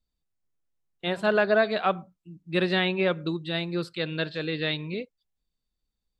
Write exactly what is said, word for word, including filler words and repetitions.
ऐसा लग रहा कि अब गिर जाएंगे, अब डूब जाएंगे, उसके अंदर चले जाएंगे।